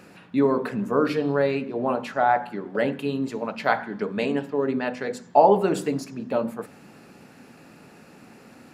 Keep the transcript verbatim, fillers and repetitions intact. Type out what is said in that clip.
your conversion rate, you'll want to track your rankings, you'll want to track your domain authority metrics. All of those things can be done for